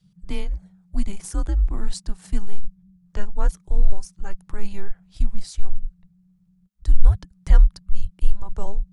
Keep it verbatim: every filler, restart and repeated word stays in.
Then, with a sudden burst of feeling that was almost like prayer, he resumed, "Do not tempt me, Amabel.